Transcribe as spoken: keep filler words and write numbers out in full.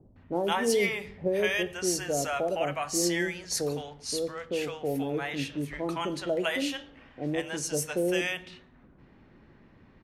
Now, as you heard, this is uh, part of our series called Spiritual Formation Through Contemplation, and this is the third